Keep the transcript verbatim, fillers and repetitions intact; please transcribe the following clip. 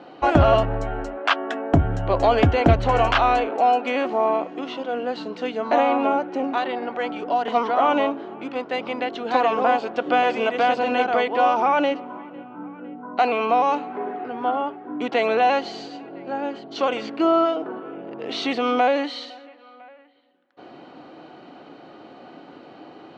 But only thing I told him I won't give up. You should've listened to your mom. Ain't nothing. I didn't bring you all this I'm drama. Running. You been thinking that you had a lose with the bands and the bands and they break a hundred. I need more. Need more. You think less? Less. Shorty's good. She's a mess.